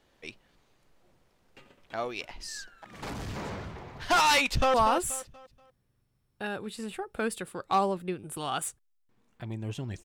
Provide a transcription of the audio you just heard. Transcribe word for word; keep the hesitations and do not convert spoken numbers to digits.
Oh yes. Hi, Laws, uh, which is a short poster for all of Newton's laws. I mean, there's only